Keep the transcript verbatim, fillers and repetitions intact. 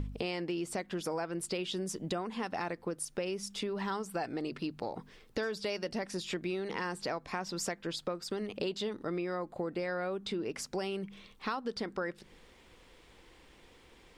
And the sector's eleven stations don't have adequate space to house that many people. Thursday, the Texas Tribune asked El Paso sector spokesman Agent Ramiro Cordero to explain how the temporary